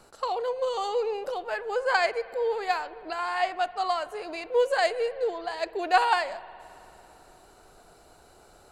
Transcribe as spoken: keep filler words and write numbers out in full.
เขานะมึงเขาเป็นผู้ชายที่กูอยากได้มาตลอดชีวิตผู้ชายที่ดูแลกูได้อะ